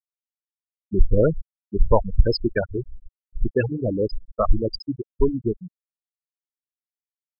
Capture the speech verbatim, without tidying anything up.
Le beurre, de forme presque carrée, se termine à l'est par une abside polygonale.